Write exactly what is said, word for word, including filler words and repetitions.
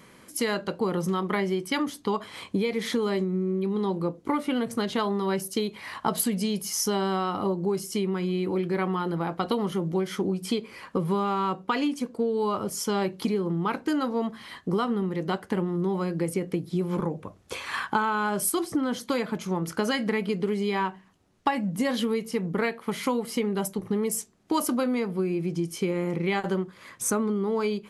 Такое разнообразие тем, что я решила немного профильных сначала новостей обсудить с гостьей моей Ольгой Романовой, а потом уже больше уйти в политику с Кириллом Мартыновым, главным редактором «Новой газеты Европа». А, собственно, что я хочу вам сказать, дорогие друзья. Поддерживайте Breakfast Show всеми доступными способами. Вы видите рядом со мной